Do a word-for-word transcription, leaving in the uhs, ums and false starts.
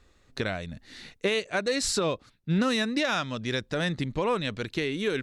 ucraine. E adesso noi andiamo direttamente in Polonia, perché io il